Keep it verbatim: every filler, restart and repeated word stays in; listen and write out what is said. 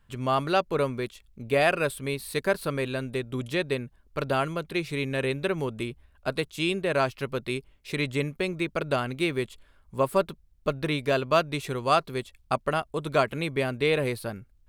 ਜਮਾਮਲਾਪੁਰਮ ਵਿੱਚ ਗ਼ੈਰ ਰਸਮੀ ਸਿਖਰ ਸੰਮੇਲਨ ਦੇ ਦੂਜੇ ਦਿਨ ਪ੍ਰਧਾਨ ਮੰਤਰੀ ਸ਼੍ਰੀ ਨਰੇਂਦਰ ਮੋਦੀ ਅਤੇ ਚੀਨ ਦੇ ਰਾਸ਼ਟਰਪਤੀ ਸ਼੍ਰੀ ਜਿਨਪਿੰਗ ਦੀ ਪ੍ਰਧਾਨਗੀ ਵਿੱਚ ਵਫ਼ਦ ਪੱਧਰੀ ਗੱਲਬਾਤ ਦੀ ਸ਼ੁਰੂਆਤ ਵਿੱਚ ਆਪਣਾ ਉਦਘਾਟਨੀ ਬਿਆਨ ਦੇ ਰਹੇ ਸਨ।